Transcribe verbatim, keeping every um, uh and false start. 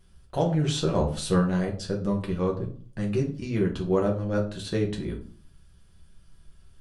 Calm yourself, Sir Knight, said Don Quixote, and give ear to what I am about to say to you.